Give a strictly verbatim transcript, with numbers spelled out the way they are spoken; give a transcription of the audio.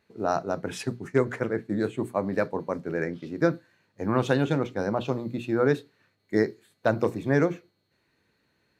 la, la persecución que recibió su familia por parte de la Inquisición, en unos años en los que además son inquisidores que tanto Cisneros